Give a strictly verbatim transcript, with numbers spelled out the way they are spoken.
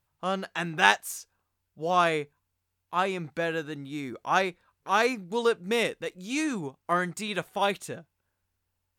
And, and that's why I am better than you. I I will admit that you are indeed a fighter.